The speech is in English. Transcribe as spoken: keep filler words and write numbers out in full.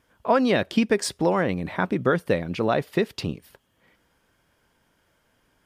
Onya, keep exploring, and happy birthday on July fifteenth.